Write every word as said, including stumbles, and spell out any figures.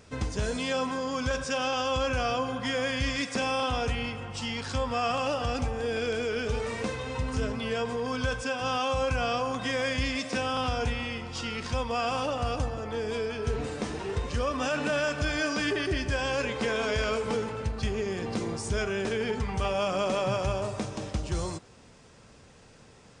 تنیامو لتاراوگی تاریکی خمانه تنیامو لتاراوگی تاریکی خمانه جوم هر ندلی درگایا بکتی تو سرم با